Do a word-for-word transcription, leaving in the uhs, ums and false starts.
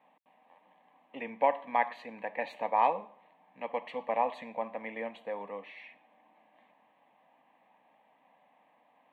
L'import màxim d'aquest aval no pot superar els cinquanta milions d'euros.